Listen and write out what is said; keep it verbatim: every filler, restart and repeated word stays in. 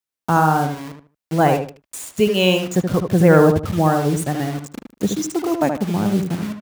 um, like singing to because they were with Kimora Lee Simmons. Does she still go by Kimora Lee Simmons?